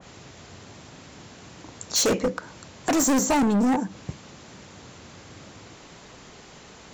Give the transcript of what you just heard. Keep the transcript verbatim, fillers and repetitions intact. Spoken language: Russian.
чепик развязай меня